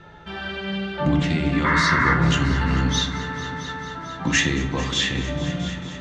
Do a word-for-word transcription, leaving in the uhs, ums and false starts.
بوته یاس با چون هنوز گوشه باغچه